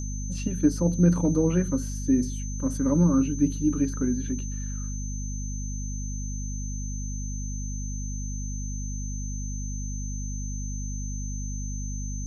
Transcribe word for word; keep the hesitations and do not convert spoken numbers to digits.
et sans te mettre en danger. Enfin, c'est su- enfin, c'est vraiment un jeu d'équilibriste, quoi, les échecs.